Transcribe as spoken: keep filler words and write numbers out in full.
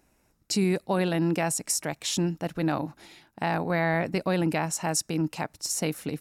to oil and gas extraction that we know, uh, where the oil and gas has been kept safely